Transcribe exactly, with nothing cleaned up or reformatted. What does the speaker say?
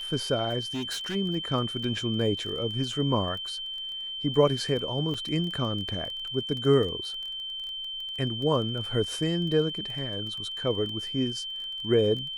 emphasize the extremely confidential nature of his remarks, he brought his head almost in contact with the girl's, and one of her thin, delicate hands was covered with his red,